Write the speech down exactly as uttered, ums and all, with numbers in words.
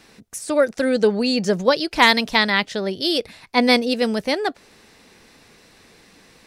sort through the weeds of what you can and can't actually eat. And then even within the